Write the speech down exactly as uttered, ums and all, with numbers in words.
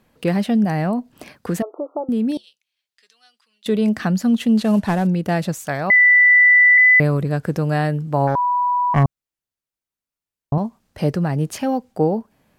하셨나요? 구삼칠사님이 그동안 굶주린 감성 충전 바랍니다 하셨어요. 네, 우리가 그동안 뭐 어, 어, 배도 많이 채웠고